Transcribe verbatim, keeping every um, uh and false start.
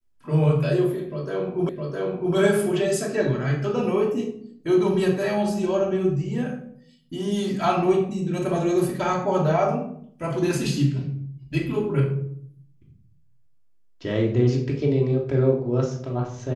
Pronto, aí eu fiz, pronto, aí o, o- pronto, aí o, o meu refúgio é esse aqui agora. Aí toda noite eu dormia até onze horas, meio-dia, e à noite, durante a madrugada, eu ficava acordado para poder assistir, pô. Vê que loucura. E aí, desde pequenininho, pegou gosto pela série.